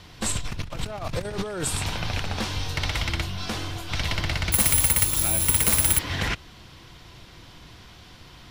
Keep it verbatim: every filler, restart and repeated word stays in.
Watch out, air burst.